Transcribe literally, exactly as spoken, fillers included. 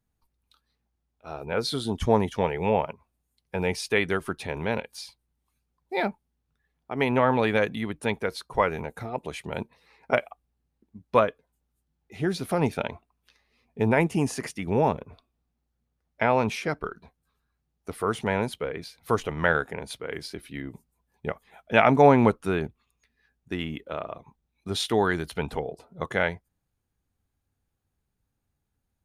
Uh, now, this was in twenty twenty-one, and they stayed there for ten minutes. Yeah. I mean, normally that you would think that's quite an accomplishment. Uh, but here's the funny thing. In nineteen sixty-one, Alan Shepard, the first man in space, first American in space, if you, you know, I'm going with the, the, uh, the story that's been told. Okay.